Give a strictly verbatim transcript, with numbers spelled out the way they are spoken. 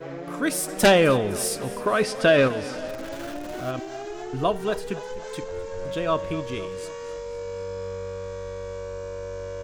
Chris Tales, or Christ Tales. Um, love letter to, to J R P Gs.